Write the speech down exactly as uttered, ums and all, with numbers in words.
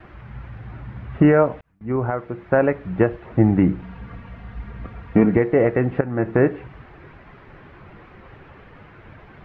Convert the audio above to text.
Here you have to select just Hindi. You will get a attention message.